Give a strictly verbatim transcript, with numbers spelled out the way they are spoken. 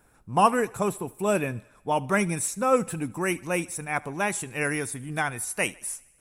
moderate coastal flooding while bringing snow to the Great Lakes and Appalachian areas of the United States.